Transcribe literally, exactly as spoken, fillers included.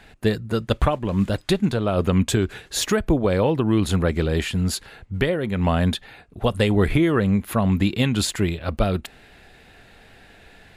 the, the, the problem that didn't allow them to strip away all the rules and regulations, bearing in mind what they were hearing from the industry about